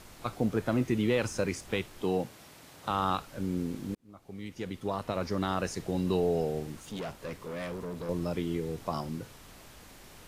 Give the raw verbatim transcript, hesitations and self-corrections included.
completamente diversa rispetto a um, una community abituata a ragionare secondo fiat, ecco, euro, dollari o pound.